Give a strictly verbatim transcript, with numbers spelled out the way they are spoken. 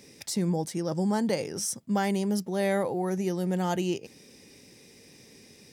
to Multi-Level Mondays. My name is Blair, or the Illuminati.